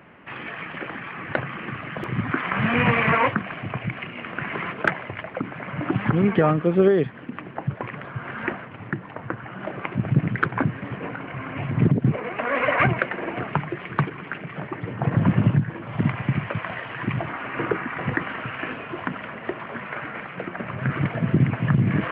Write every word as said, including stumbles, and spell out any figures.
Minchia, van a subir.